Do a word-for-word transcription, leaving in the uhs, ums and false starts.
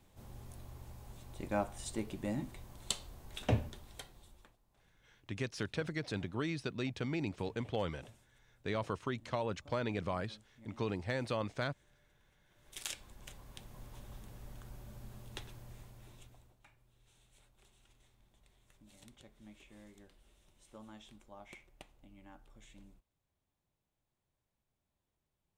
Take off the sticky back. To get certificates and degrees that lead to meaningful employment. They offer free college planning advice, including hands-on F A F. Again, check to make sure you're still nice and flush and you're not pushing